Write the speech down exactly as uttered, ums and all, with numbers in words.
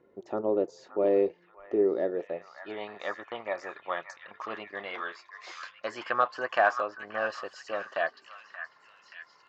A tunnel its way through everything, eating everything as it went, including your neighbors. As you come up to the castle, you notice it's still intact.